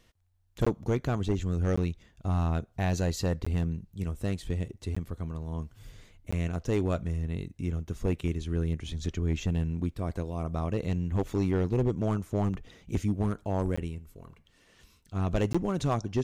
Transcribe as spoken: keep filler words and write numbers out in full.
So great conversation with Hurley. Uh, as I said to him, you know, thanks for to him for coming along. And I'll tell you what, man, it, you know, Deflategate is a really interesting situation, and we talked a lot about it, and hopefully you're a little bit more informed if you weren't already informed. Uh, but I did want to talk just